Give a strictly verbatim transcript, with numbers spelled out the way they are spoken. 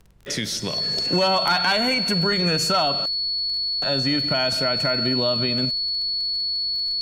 Too slow. Well, I, I hate to bring this up. As youth pastor, I try to be loving, and